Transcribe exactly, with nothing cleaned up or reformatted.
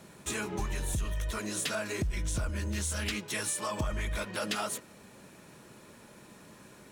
Тех будет суд, кто не сдали экзамен. Не сорите словами, когда нас